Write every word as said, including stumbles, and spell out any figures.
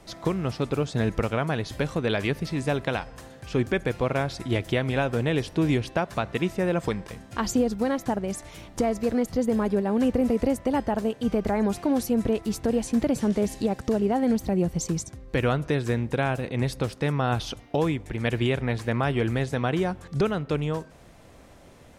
Con nosotros en el programa El Espejo de la Diócesis de Alcalá. Soy Pepe Porras y aquí a mi lado en el estudio está Patricia de la Fuente. Así es, buenas tardes. Ya es viernes tres de mayo, la una y treinta y tres de la tarde y te traemos como siempre historias interesantes y actualidad de nuestra diócesis. Pero antes de entrar en estos temas, hoy, primer viernes de mayo, el mes de María, don Antonio...